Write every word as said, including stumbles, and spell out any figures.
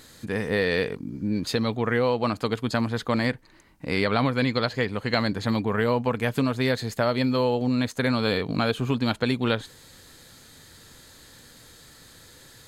De, eh, se me ocurrió, bueno, esto que escuchamos es Con Air, eh, y hablamos de Nicolas Cage, lógicamente. Se me ocurrió porque hace unos días estaba viendo un estreno de una de sus últimas películas.